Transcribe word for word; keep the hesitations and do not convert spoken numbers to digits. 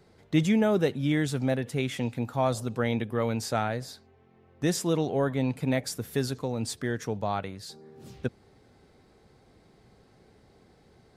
Did you know that years of meditation can cause the brain to grow in size? This little organ connects the physical and spiritual bodies.